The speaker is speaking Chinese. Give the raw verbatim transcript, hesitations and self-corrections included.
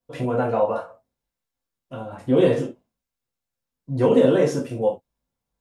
苹果蛋糕吧，呃，有点是有点类似苹果